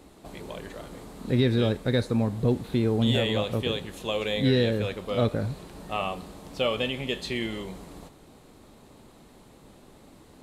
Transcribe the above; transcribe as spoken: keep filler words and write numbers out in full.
while you're driving. It gives you, like, I guess, the more boat feel. When you yeah, you like, okay. feel like you're floating, or yeah, you feel like a boat. Okay. Um, so then you can get to